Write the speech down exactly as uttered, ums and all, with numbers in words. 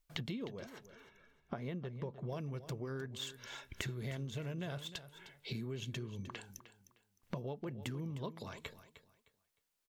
to deal with. I ended book one with the words, "Two hens in a nest, he was doomed." But what would doom look like?